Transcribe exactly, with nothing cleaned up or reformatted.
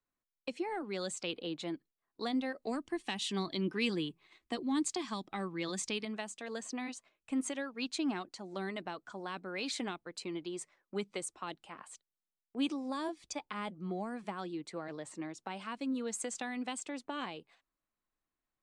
If you're a real estate agent, lender, or professional in Greeley that wants to help our real estate investor listeners, consider reaching out to learn about collaboration opportunities with this podcast. We'd love to add more value to our listeners by having you assist our investors by